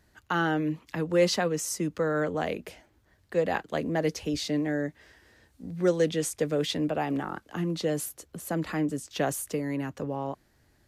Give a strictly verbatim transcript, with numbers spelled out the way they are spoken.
Um, I wish I was super like good at like meditation or religious devotion, but I'm not. I'm just, sometimes it's just staring at the wall.